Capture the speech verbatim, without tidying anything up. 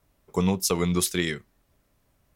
окунуться в индустрию.